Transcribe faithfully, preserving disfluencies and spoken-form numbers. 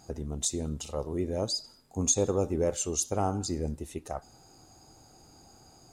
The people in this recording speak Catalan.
de dimensions reduïdes, conserva diversos trams identificables.